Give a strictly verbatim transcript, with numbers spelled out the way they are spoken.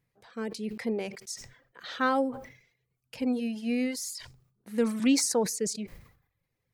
How do you connect? How can you use the resources you